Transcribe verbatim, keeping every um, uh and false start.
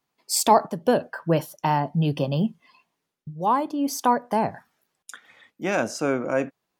start the book with uh, New Guinea. Why do you start there? Yeah, so I